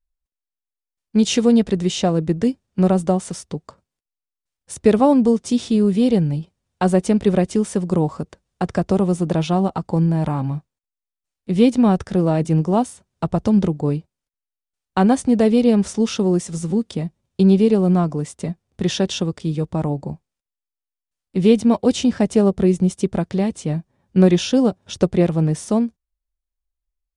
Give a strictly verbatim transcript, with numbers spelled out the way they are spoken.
Ничего не предвещало беды, но раздался стук. Сперва он был тихий и уверенный, а затем превратился в грохот, от которого задрожала оконная рама. Ведьма открыла один глаз, а потом другой. Она с недоверием вслушивалась в звуки и не верила наглости, пришедшего к ее порогу. Ведьма очень хотела произнести проклятие, но решила, что прерванный сон